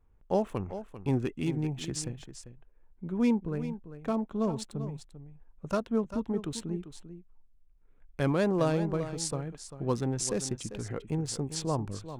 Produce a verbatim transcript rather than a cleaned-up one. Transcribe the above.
Often, Often in the evening, she said, Gwynplaine, come close to me. That will put me to sleep. A man lying by her side was a necessity to her innocent slumbers.